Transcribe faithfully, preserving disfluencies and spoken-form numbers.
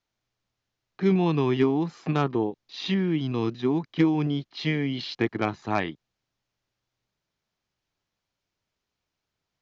雲の様子など周囲の状況に注意してください。